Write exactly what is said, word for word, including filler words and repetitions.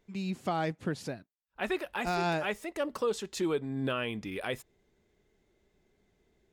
ninety-five percent. I think I think uh, I think I'm closer to a ninety. I th-